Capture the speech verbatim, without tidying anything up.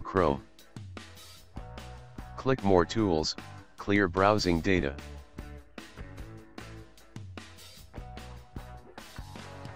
Chrome. Click More Tools, Clear Browsing Data.